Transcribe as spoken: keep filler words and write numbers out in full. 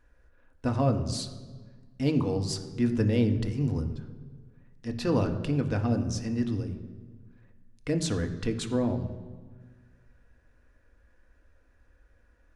The Huns. Angles give the name to England. Attila, king of the Huns in Italy. Genseric takes Rome.